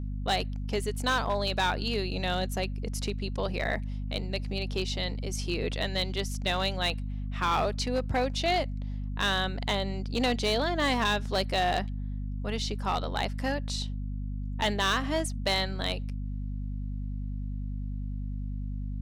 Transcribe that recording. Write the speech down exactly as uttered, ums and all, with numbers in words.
Like, because it's not only about you, you know, it's like it's two people here, and the communication is huge. And then just knowing like how to approach it. Um, and, you know, Jayla and I have like a, what is she called? A life coach. And that has been like